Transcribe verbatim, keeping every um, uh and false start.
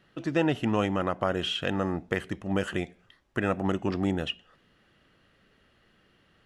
ότι δεν έχει νόημα να πάρεις έναν παίχτη που μέχρι πριν από μερικούς μήνες